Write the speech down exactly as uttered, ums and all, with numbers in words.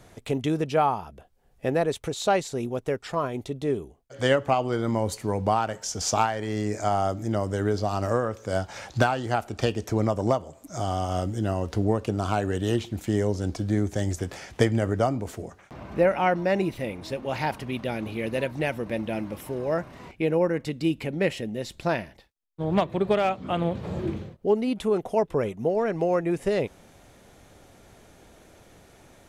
can do the job. And that is precisely what they're trying to do. They are probably the most robotic society, uh, you know, there is on Earth. Uh, now you have to take it to another level, uh, you know, to work in the high radiation fields and to do things that they've never done before. There are many things that will have to be done here that have never been done before in order to decommission this plant. We'll need to incorporate more and more new things.